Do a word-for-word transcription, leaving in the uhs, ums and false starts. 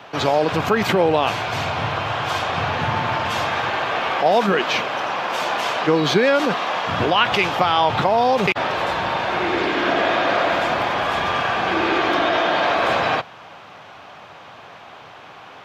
All at the free throw line. Aldridge goes in, blocking foul called.